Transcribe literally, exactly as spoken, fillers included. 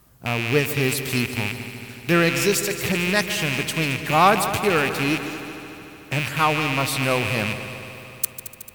uh, with his people. There exists a connection between God's purity and how we must know him.